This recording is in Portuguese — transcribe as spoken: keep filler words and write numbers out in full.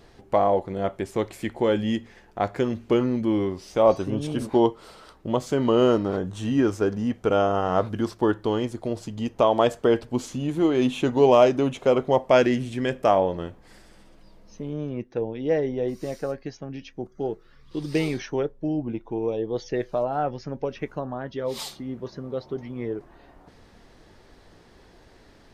o palco, né? A pessoa que ficou ali acampando, sei lá, teve gente que ficou uma semana, dias ali pra abrir os portões e conseguir estar o mais perto possível, e aí chegou lá e deu de cara com uma parede de metal, né? Sim, então, e aí, aí tem aquela questão de tipo, pô, tudo bem, o show é público, aí você fala, ah, você não pode reclamar de algo que você não gastou dinheiro.